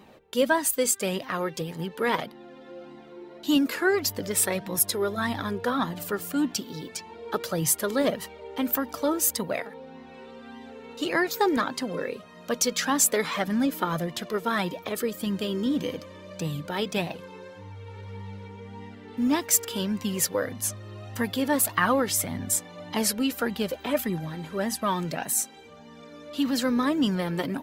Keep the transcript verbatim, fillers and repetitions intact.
"Give us this day our daily bread." He encouraged the disciples to rely on God for food to eat, a place to live, and for clothes to wear. He urged them not to worry, but to trust their Heavenly Father to provide everything they needed day by day. Next came these words, "Forgive us our sins, as we forgive everyone who has wronged us." He was reminding them that in